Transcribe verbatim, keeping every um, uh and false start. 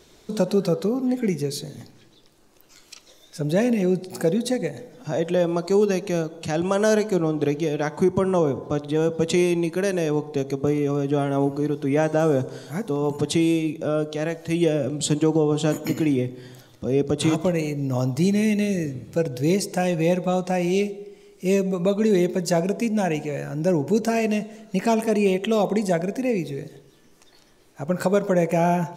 થતું થતું નીકળી જશે. સમજાય ને? એવું કર્યું છે કે? હા, એટલે એમાં કેવું થાય કે ખ્યાલમાં ના રહે કે નોંધ રહી કે રાખવી પણ ન હોય, પછી નીકળે ને એ વખતે કે ભાઈ હવે જો આને આવું કર્યું તો યાદ આવે, તો પછી ક્યારેક થઈ જાય સંજોગો વસાત નીકળીએ એ પછી પણ એ નોંધીને એને પર દ્વેષ થાય, વેરભાવ થાય, એ એ બગડ્યું, એ પછી જાગૃતિ જ ના રહી કહેવાય. અંદર ઊભું થાય ને નિકાલ કરીએ એટલો આપણી જાગૃતિ રહેવી જોઈએ. આપણને ખબર પડે કે આ